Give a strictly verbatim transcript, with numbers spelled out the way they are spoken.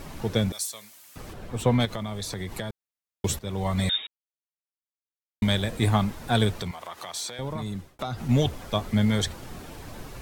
kuten tässä on somekanavissakin keskustelua, niin meille ihan älyttömän rakas seura. Niinpä. Mutta me myöskin